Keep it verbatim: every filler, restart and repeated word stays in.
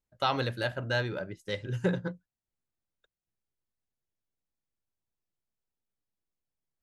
الطعم اللي في الاخر ده بيبقى بيستاهل.